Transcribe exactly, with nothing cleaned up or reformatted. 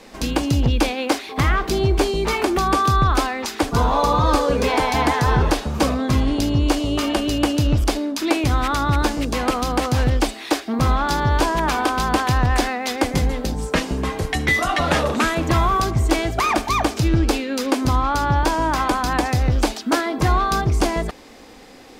B-Day, happy B-Day Mars. Oh yeah, feliz cumpleaños Mars. My dog says to you Mars. My dog says